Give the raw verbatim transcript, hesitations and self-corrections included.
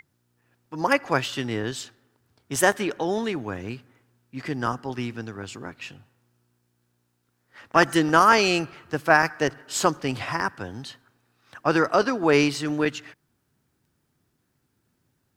But my question is, is that the only way you cannot believe in the resurrection? By denying the fact that something happened, are there other ways in which